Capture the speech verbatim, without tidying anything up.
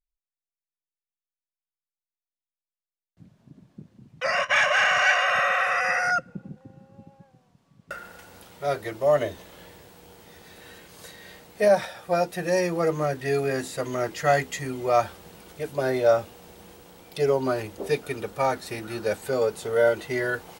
Well, good morning. Yeah, well, today what I'm going to do is I'm going to try to uh, get my uh, get all my thickened epoxy and do the fillets around here